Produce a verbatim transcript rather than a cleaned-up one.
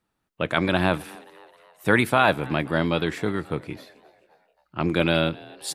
Like, I'm going to have thirty-five of my grandmother's sugar cookies. I'm going to